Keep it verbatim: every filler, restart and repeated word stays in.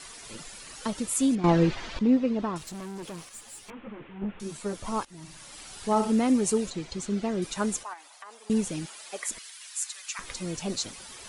I could see Mary moving about among the guests, evidently looking for a partner, while the men resorted to some very transparent and amusing expedients to attract her attention.